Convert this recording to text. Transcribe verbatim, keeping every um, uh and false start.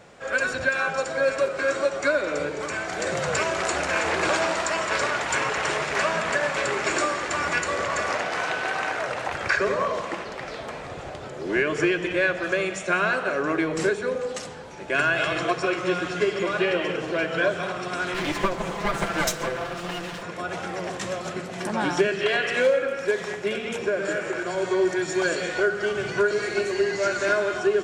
Finish the job, look good, look good, look good. Cool. We'll see if the gap remains tied. Our rodeo official, the guy looks like he just escaped from jail in the striped vest. He says, yeah, it's good. sixteen seconds, and all goes his way. thirteen and three in the lead right now. Let's see if